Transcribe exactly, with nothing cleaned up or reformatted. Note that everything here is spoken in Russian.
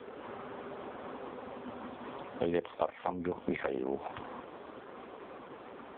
Привет, Архангел Михаил.